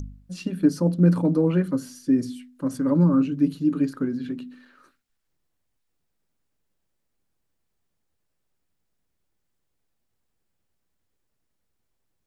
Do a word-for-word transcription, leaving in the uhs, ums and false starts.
et sans te mettre en danger. Enfin, c'est su- enfin, c'est vraiment un jeu d'équilibriste, quoi, les échecs.